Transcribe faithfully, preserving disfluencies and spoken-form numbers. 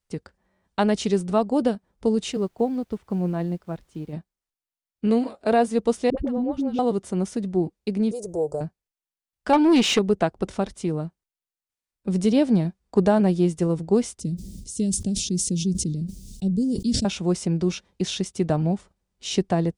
Она через два года получила комнату в коммунальной квартире. Ну, разве после этого можно жаловаться на судьбу и гневить Бога? Кому еще бы так подфартило? В деревне, куда она ездила в гости, все оставшиеся жители, а было их аж восемь душ из шести домов, считали